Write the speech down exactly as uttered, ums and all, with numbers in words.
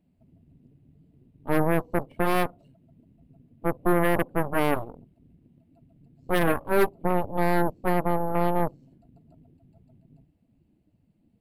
I will subtract fifteen article value. So eight point nine seven minus